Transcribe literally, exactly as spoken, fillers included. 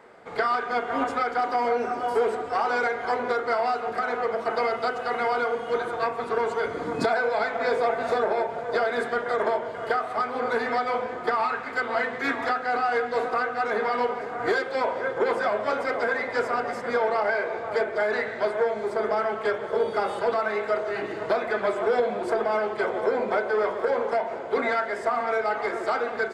क्या आज मैं पूछना चाहता हूँ उस आलर एनकाउंटर पे आवाज उठाने पे मुकदमा दर्ज करने वाले उन पुलिस ऑफिसरों से, चाहे वो आईपीएस ऑफिसर हो या इंस्पेक्टर हो, क्या कानून नहीं मालूम? क्या आर्टिकल नाइनटीन क्या कह रहा है हिंदुस्तान का नहीं मालूम? ये तो रोज़े अव्वल से तहरीक के साथ इसलिए हो रहा है कि तहरीक मजलूम मुसलमानों के खून का सौदा नहीं करती, बल्कि मजलूम मुसलमानों के खून बहते हुए खून को दुनिया के सामने लाके जालिम के